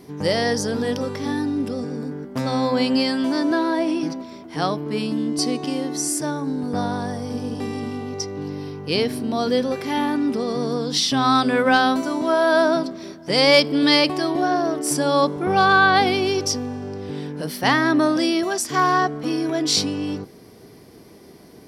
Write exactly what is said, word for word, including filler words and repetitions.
There's a little candle glowing in the night, helping to give some light. If more little candles shone around the world, they'd make the world so bright. Her family was happy when she